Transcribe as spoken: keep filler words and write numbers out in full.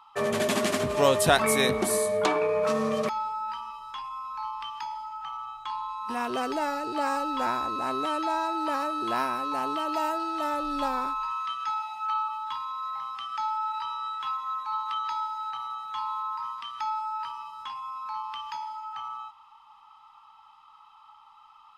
Bro Tactics. La la la la la la la la la la la la la la.